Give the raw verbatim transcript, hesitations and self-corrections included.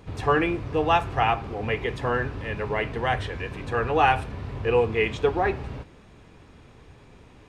Turning the left prop will make it turn in the right direction. If you turn the left, it'll engage the right